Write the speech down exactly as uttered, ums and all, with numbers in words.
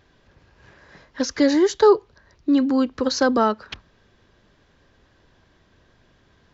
расскажи что нибудь про собак